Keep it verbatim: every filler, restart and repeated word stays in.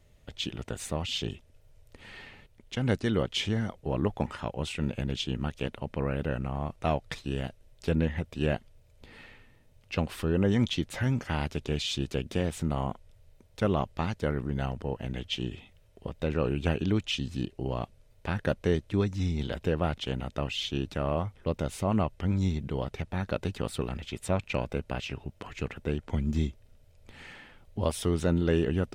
chỉ là tại sao gì chẳng là chỉ là chia và lúc còn khảo Australian Energy Market Operator nó tao kia cho nên hết tiệt trong phía nóยังchỉ参加这个是这 gas 呢这老八叫 renewable energy 我แต่เรา有一路记忆我八个的主意了แต่ว่า这呢倒是叫罗德桑呢朋友多แต่八个的就是了你只找找的把这户保住的的朋友我 Susan Lee 有